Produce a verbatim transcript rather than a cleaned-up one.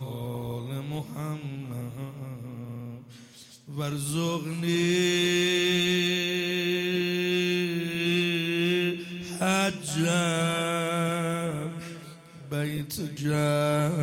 آل محمد وارزقني حجا بيت جا